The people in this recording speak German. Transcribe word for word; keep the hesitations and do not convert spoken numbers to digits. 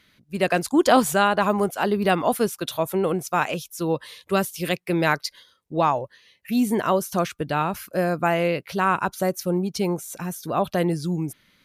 wieder ganz gut aussah, da haben wir uns alle wieder im Office getroffen und es war echt so, du hast direkt gemerkt, wow, riesen Austauschbedarf, äh, weil klar, abseits von Meetings hast du auch deine Zooms.